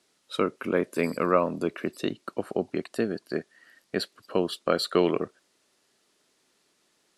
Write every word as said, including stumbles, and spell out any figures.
Circulating around the critique of objectivity is proposed by scholar